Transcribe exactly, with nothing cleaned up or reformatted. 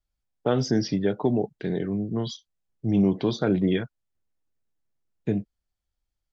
tan sencilla como tener unos minutos al día